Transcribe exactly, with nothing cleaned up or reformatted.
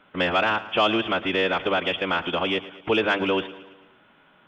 محور چالوس مسیر رفت و برگشت محدوده های پل زنگولوس